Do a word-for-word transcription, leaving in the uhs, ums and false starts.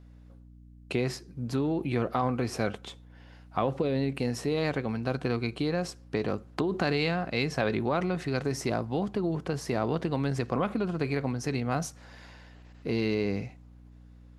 que es Do Your Own Research. A vos puede venir quien sea y recomendarte lo que quieras, pero tu tarea es averiguarlo y fijarte si a vos te gusta, si a vos te convence, por más que el otro te quiera convencer y más, eh,